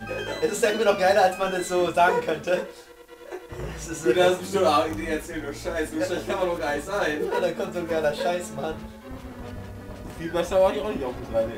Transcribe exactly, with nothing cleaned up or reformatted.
Es ist irgendwie noch geiler, als man das so sagen könnte. Das ist so, das ist bestimmt, die erzählen nur Scheiß, so schlecht kann man doch gar nicht sein. Ja, da kommt so ein geiler Scheiß, Mann. Viel besser war die auch nicht auf dem drei D